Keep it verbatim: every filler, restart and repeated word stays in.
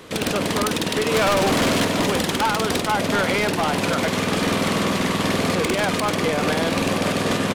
This is the first video with Tyler's tractor and my tractor. So yeah, fuck yeah, man.